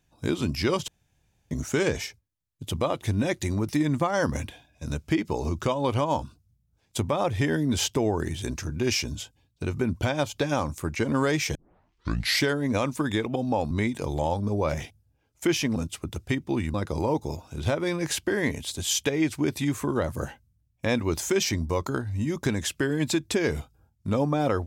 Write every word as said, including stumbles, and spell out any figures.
isn't just fish. It's about connecting with the environment and the people who call it home. It's about hearing the stories and traditions that have been passed down for generations and sharing unforgettable moments along the way. Fishing Moments with the people you like a local is having an experience that stays with you forever. And with Fishing Booker, you can experience it too, no matter